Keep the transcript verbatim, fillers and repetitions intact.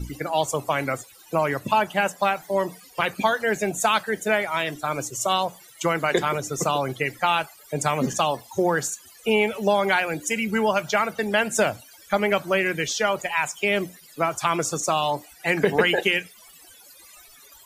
You can also find us on all your podcast platforms. My partners in soccer today, I am Thomas Hasal, joined by Thomas Hasal in Cape Cod, and Thomas Hasal, of course, in Long Island City. We will have Jonathan Mensah coming up later this show to ask him about Thomas Hasal and break it